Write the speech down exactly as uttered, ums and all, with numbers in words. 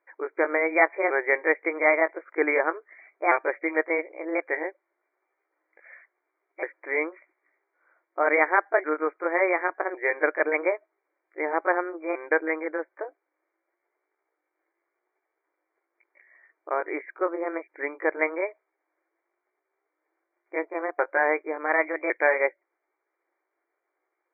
उसके हमें या फिर जेंडर स्ट्रिंग जाएगा तो उसके लिए हम यहाँ पर स्ट्रिंग लेते हैं स्ट्रिंग, और यहाँ पर जो दोस्तों है यहाँ पर हम जेंडर कर लेंगे। तो यहाँ पर हम जेंडर लेंगे दोस्तों, और इसको भी हम स्ट्रिंग कर लेंगे, क्योंकि हमें पता है कि हमारा जो डेटा है